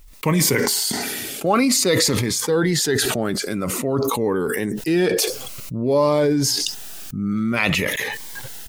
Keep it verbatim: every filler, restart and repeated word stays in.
twenty-six. twenty-six of his thirty-six points in the fourth quarter, and it was magic.